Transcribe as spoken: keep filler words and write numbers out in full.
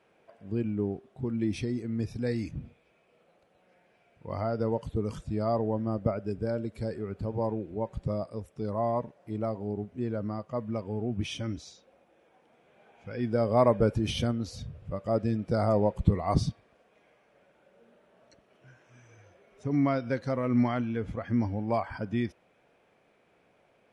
ظل كل شيء مثليه، وهذا وقت الاختيار، وما بعد ذلك يعتبر وقت اضطرار إلى غروب إلى ما قبل غروب الشمس، فإذا غربت الشمس فقد انتهى وقت العصر. ثم ذكر المؤلف رحمه الله حديث